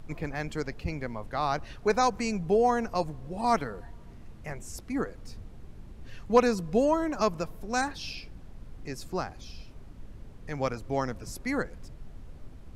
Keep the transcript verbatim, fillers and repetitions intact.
can enter the kingdom of God without being born of water and spirit. What is born of the flesh is flesh, and what is born of the Spirit